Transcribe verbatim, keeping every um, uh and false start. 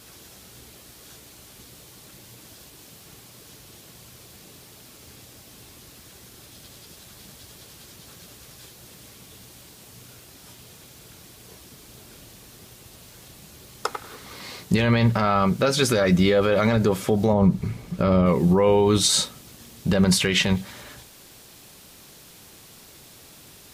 You know what I mean? Um, that's just the idea of it. I'm gonna do a full-blown uh, rose demonstration.